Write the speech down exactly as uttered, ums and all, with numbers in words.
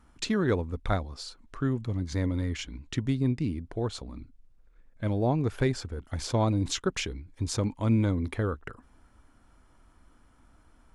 material of the palace proved on examination to be indeed porcelain, and along the face of it I saw an inscription in some unknown character.